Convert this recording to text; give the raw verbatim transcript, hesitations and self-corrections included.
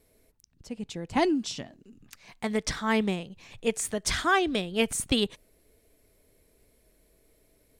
to get your attention. And the timing. It's the timing. It's the